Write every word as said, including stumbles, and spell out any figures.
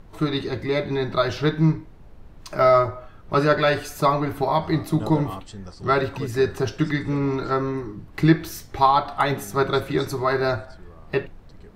für dich erklärt in den drei Schritten. Äh, was ich ja gleich sagen will vorab, in Zukunft werde ich diese zerstückelten ähm, Clips, Part eins, zwei, drei, vier und so weiter